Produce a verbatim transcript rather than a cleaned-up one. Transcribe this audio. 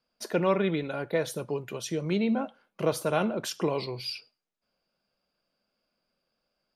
que no arribin a aquesta puntuació mínima restaran exclosos.